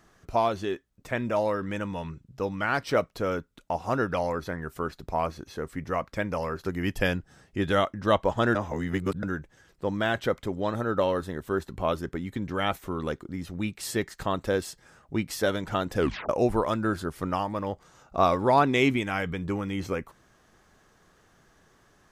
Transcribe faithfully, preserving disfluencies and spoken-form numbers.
deposit ten dollars minimum, they'll match up to one hundred dollars on your first deposit. So if you drop ten dollars, they'll give you ten. You drop, drop one hundred dollars, oh, you go one hundred dollars. They'll match up to one hundred dollars in your first deposit, but you can draft for like these week six contests, week seven contests. Uh, over-unders are phenomenal. Uh, Raw Navy and I have been doing these like